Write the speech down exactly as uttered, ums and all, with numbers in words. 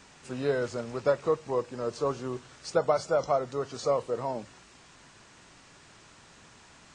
for years, and with that cookbook, you know, it shows you step by step how to do it yourself at home.